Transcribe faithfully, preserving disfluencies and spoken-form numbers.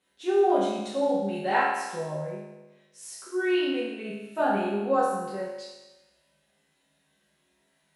Georgie told me that story. Screamingly funny, wasn't it?